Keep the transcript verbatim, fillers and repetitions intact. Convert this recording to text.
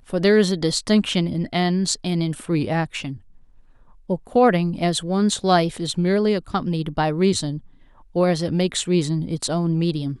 for there is a distinction in ends and in free action. According as one's life is merely accompanied by reason, or as it makes reason its own medium.